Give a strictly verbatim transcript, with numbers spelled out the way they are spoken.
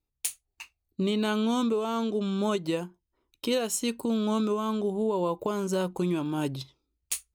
Nina ng'ombe wangu mmoja. Kila siku ng'ombe wangu huwa wa kwanza kunywa maji.